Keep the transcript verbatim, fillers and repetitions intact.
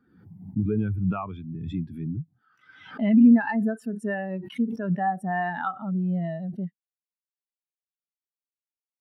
Je moet alleen even de daders in, zien te vinden. En hebben jullie nou uit dat soort uh, cryptodata, al, al die uh,